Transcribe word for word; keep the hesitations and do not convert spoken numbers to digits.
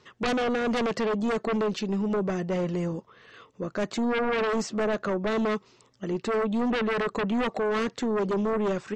Bwana Hollande anatarajia kwenda nchini humo baadaye leo. Wakati huo huo, Rais Barack Obama alitoa ujumbe uliorekodiwa kwa watu wa Jamhuri ya Afrika